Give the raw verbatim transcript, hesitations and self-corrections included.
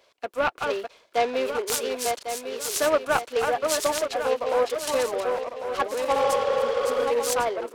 Abruptly, their movement ceased, so abruptly that the stoppage of all the ordered turmoil had the quality of continuing silence.